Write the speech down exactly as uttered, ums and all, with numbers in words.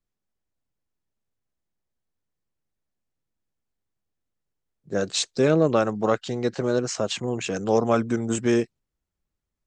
Ya ciddi anlamda hani Burak Yılmaz'ı getirmeleri saçma olmuş. Yani normal dümdüz bir